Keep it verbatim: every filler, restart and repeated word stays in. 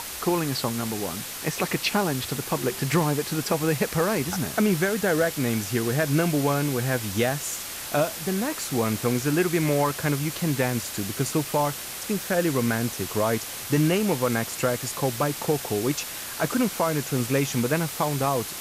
calling a song number one. It's like a challenge to the public to drive it to the top of the hit parade, isn't it? I mean, very direct names here. We had number one, we have Yes. Uh, the next one, Tom, is a little bit more kind of you can dance to, because so far it's been fairly romantic, right? The name of our next track is called By Coco, which I couldn't find a translation, but then I found out